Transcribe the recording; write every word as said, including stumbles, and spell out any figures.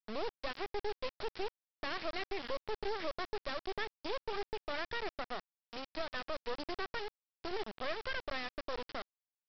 ମୁଁ ଯାହାକୁ ଦେଖିଛି ତା ହେଲା ଯେ ଲୋକପ୍ରିୟ ହେବାକୁ ଯାଉଥିବା ଯେକୌଣସି କଳାକାର ସହ ନିଜ ନାମ ଯୋଡ଼ିଦେବା ପାଇଁ ତୁମେ ଭୟଙ୍କର ପ୍ରୟାସ କରୁଛ।